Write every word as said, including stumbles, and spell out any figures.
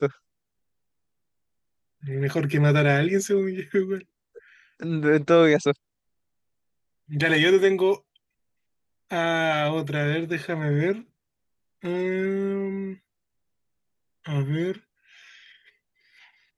Exacto. Mejor que matar a alguien, según yo, igual. En, en todo caso. Dale, yo te tengo a otra. A ver, déjame ver. Mm, a ver.